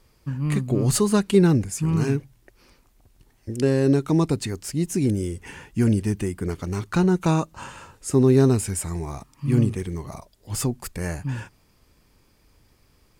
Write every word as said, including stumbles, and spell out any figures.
結構遅咲きなんですよね、うん、で仲間たちが次々に世に出ていく中、なかなかその柳瀬さんは世に出るのが遅くて、うんうん